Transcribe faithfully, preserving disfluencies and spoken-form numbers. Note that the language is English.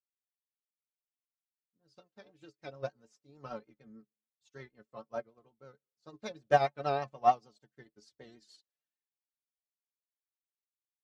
Sometimes just kind of letting the steam out, you can straighten your front leg a little bit. Sometimes backing off allows us to create the space